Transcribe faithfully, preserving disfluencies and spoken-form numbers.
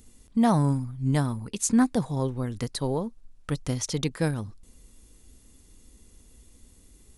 No, no, it's not the whole world at all, protested the girl.